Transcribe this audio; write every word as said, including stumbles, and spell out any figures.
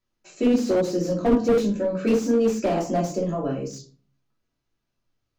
food sources and competition for increasingly scarce nesting hollows.